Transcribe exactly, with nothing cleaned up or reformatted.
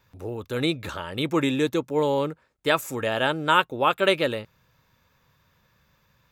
भोंवतणी घाणी पडिल्ल्यो त्यो पळोवन त्या फुडाऱ्यान नाक वांकडे केलें.